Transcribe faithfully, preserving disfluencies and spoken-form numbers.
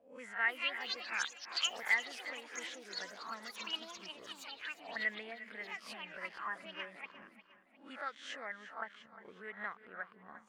who is rising at the top, but as his place was shaded by the harmless and peace when the man put in his hand by the tossing grains of him, he felt sure on reflection that he would not be recognized.